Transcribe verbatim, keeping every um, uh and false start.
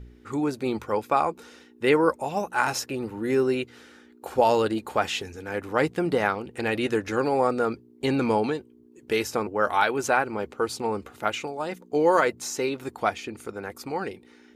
who was being profiled, they were all asking really quality questions. And I'd write them down and I'd either journal on them in the moment based on where I was at in my personal and professional life, or I'd save the question for the next morning.